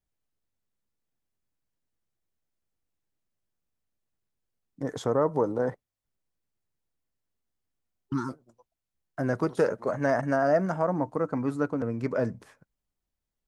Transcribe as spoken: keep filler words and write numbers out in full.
إيه، شراب ولا ايه؟ انا كنت ك- احنا احنا ايامنا حوار ما الكوره كان بيوز ده كنا بنجيب قلب.